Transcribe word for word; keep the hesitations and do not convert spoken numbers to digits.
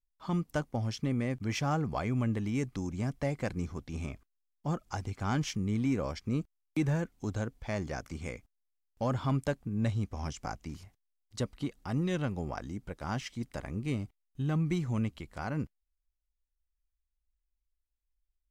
हम तक पहुंचने में विशाल वायुमंडलीय दूरियां तय करनी होती हैं और अधिकांश नीली रोशनी इधर उधर फैल जाती है और हम तक नहीं पहुंच पाती है, जबकि अन्य रंगों वाली प्रकाश की तरंगें लंबी होने के कारण